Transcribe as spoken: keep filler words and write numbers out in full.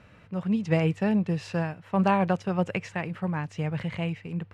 nog niet weten. Dus uh, vandaar dat we wat extra informatie hebben gegeven in de